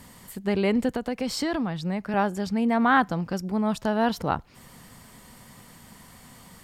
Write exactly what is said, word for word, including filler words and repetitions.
Pasidalinti tą tokią širmą, žinai, kurios dažnai nematom, kas būna už tą verslą.